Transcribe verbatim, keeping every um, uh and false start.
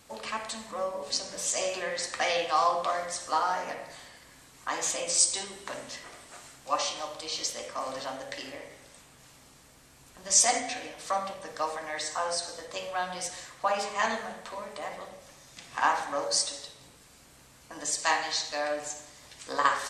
Oh, Captain Groves and the sailors playing All Birds Fly, and I say stoop and washing up dishes, they called it on the pier. And the sentry in front of the governor's house with the thing round his white helmet, poor devil, half roasted. And the Spanish girls laughed